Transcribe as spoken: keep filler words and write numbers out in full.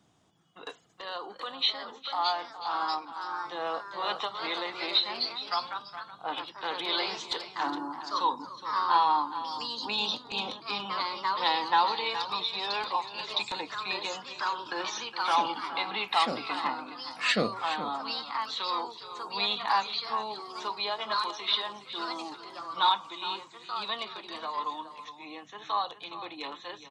The Upanishads are um, the words of realization from a, a realized uh, soul. Um, we in, in uh, nowadays we hear of mystical experiences from every topic in hand. Sure, sure. Uh, so we have to. So we are in a position to not believe, even if it is our own experiences or anybody else's.